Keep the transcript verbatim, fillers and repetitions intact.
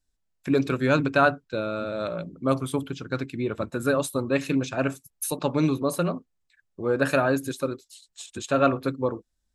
في الانترفيوهات بتاعت آه، مايكروسوفت والشركات الكبيره. فانت ازاي اصلا داخل مش عارف تسطب ويندوز مثلا، وداخل عايز تشتغل تشتغل وتكبر